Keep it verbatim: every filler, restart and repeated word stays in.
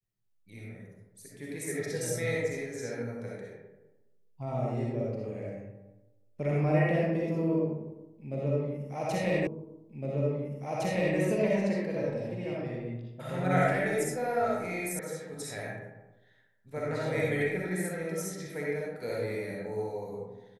ये में से- क्योंकि सेमेस्टर्स में चेंजेस ज़्यादा होता रहता है। हाँ ये बात तो है। पर हमारे टाइम पे तो मतलब आज मतलब अटेंडेंस का कैसा चक्कर रहता है फिर यहाँ पे अभी? हमारा अटेंडेंस का अटेंडेंस का ये परसेंट कुछ है, वरना अच्छा। हमें मेडिकल रीजन है तो सिक्सटी फाइव तक ये है वो